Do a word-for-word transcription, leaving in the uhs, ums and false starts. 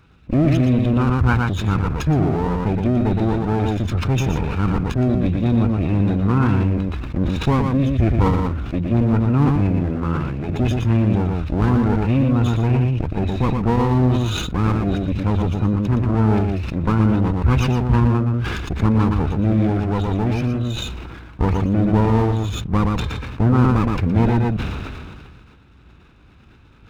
Usually you do not practice Habit two, or if they do, they do it very superficially. Habit two begin with the end in mind, and twelve these people begin with no end in mind. They just kind of wander aimlessly. If they set goals, well, it is because of some temporary environmental pressure upon them to come up with New Year's resolutions or some new goals, but they're not committed.